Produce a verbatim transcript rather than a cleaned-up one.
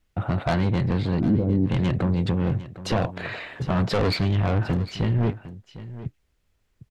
很烦的一点就是一到一点点动静就会叫，然后叫的声音还会很尖锐。